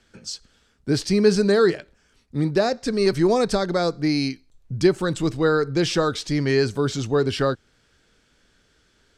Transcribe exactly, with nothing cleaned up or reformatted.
This team isn't there yet. I mean, that to me, if you want to talk about the difference with where this Sharks team is versus where the Sharks